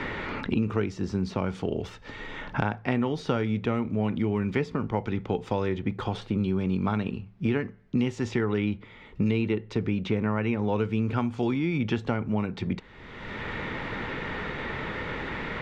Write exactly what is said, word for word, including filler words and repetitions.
increases and so forth. Uh, and also, you don't want your investment property portfolio to be costing you any money. You don't necessarily need it to be generating a lot of income for you. You just don't want it to be